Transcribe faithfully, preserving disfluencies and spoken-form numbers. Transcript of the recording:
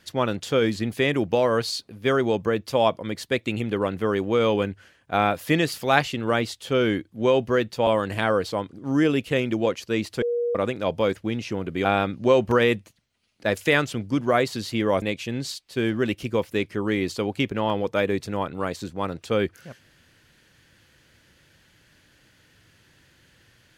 It's one and two. Zinfandel Boris, very well-bred type. I'm expecting him to run very well. And uh, Finis Flash in race two, well-bred Tyler and Harris. I'm really keen to watch these two. But I think they'll both win, Sean, to be um, well-bred. They've found some good races here, connections, to really kick off their careers. So we'll keep an eye on what they do tonight in races one and two. Yep.